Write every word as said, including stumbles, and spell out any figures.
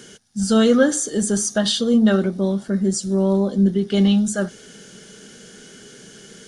Zoilus is especially notable for his role in the beginnings of